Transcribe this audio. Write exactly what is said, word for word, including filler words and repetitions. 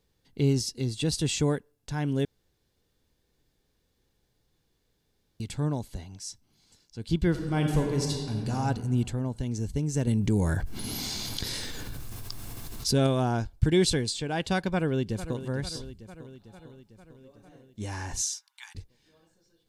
is is just a short time living eternal things. So keep your mind focused on God and the eternal things, the things that endure. So, uh, producers, should I talk about a really difficult verse? Yes. Good.